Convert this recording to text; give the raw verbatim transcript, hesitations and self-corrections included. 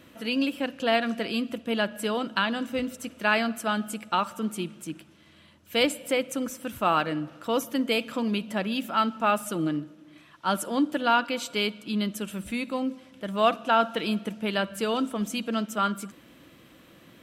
Dringliche Erklärung der Interpellation einundfünfzig dreiundzwanzig achtundsiebzig. Festsetzungsverfahren, Kostendeckung mit Tarifanpassungen. Als Unterlage steht Ihnen zur Verfügung der Wortlaut der Interpellation vom siebenundzwanzigsten